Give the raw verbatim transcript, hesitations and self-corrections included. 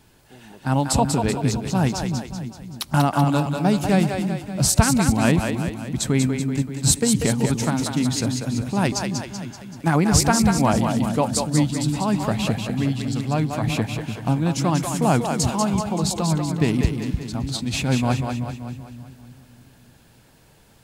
And on top of it is a plate. And I'm going to make a, a standing wave between the, the speaker or the transducer and the plate. Now, in a standing wave, you've got regions of high pressure and regions of low pressure. And I'm going to try and float a tiny polystyrene bead. So I'm just going to show my